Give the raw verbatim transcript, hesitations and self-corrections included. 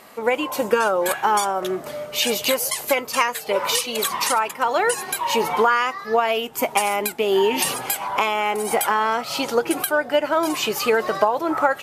Ready to go. Um, she's just fantastic. She's tricolor. She's black, white, and beige, and uh, she's looking for a good home. She's here at the Baldwin Park